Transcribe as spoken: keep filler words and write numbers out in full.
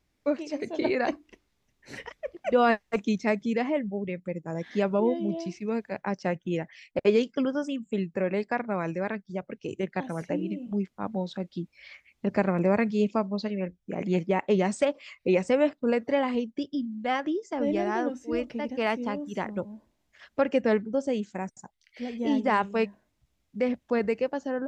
Uf, Shakira. No, aquí Shakira es el muro, en verdad. Aquí amamos Ya, ya. muchísimo a, Ca- a Shakira. Ella incluso se infiltró en el carnaval de Barranquilla porque el carnaval también es Así. muy famoso aquí. El carnaval de Barranquilla es famoso a nivel mundial. Y ella, ella se, ella se mezcló entre la gente y nadie se Nadie la había dado reconoció, qué cuenta que era Shakira. No, gracioso. porque todo el mundo se disfraza. Cla- ya, Y ya, ya, fue ya. después de que pasaron